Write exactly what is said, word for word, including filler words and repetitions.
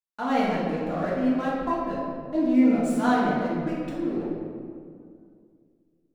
I have the authority in my pocket, and you must sign it and quick too.